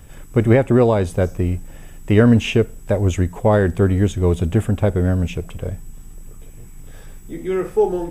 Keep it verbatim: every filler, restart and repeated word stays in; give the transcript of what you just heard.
But we have to realize that the, the airmanship that was required thirty years ago is a different type of airmanship today. Okay. You, you're a former